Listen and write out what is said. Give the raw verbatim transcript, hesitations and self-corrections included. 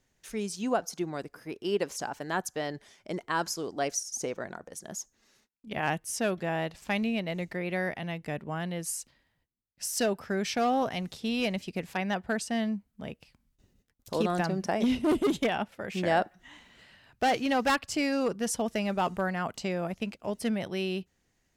frees you up to do more of the creative stuff. And that's been an absolute lifesaver in our business. Yeah, it's so good. Finding an integrator and a good one is so crucial and key. And if you could find that person, like, hold on to them tight. Yeah, for sure. Yep. But, you know, back to this whole thing about burnout too. I think ultimately